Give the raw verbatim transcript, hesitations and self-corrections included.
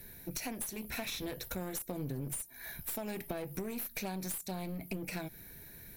intensely passionate correspondence, followed by brief clandestine encounters.